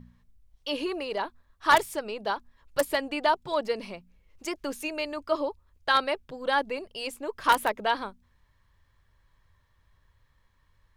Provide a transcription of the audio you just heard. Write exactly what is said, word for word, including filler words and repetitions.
ਇਹ ਮੇਰਾ ਹਰ ਸਮੇਂ ਦਾ ਪਸੰਦੀਦਾ ਭੋਜਨ ਹੈ, ਜੇ ਤੁਸੀਂ ਮੈਨੂੰ ਕਹੋ ਤਾਂ ਮੈਂ ਪੂਰਾ ਦਿਨ ਇਸ ਨੂੰ ਖਾ ਸਕਦਾ ਹਾਂ।